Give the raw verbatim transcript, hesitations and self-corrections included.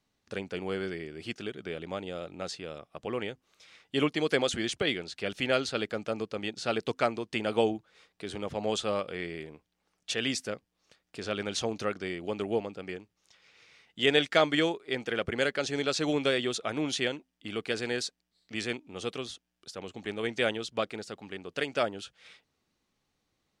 treinta y nueve de, de Hitler, de Alemania nazi a, a Polonia. Y el último tema, Swedish Pagans, que al final sale cantando también, sale tocando Tina Go, que es una famosa eh, chelista, que sale en el soundtrack de Wonder Woman también. Y en el cambio, entre la primera canción y la segunda, ellos anuncian, y lo que hacen es, dicen, nosotros estamos cumpliendo veinte años, Wacken está cumpliendo treinta años,